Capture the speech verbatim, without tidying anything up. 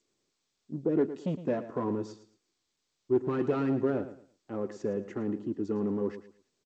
You better keep that promise. With my dying breath, Alex said, trying to keep his own emotion.